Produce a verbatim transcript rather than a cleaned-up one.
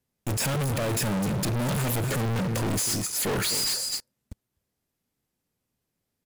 The town of Bytown did not have a permanent police force.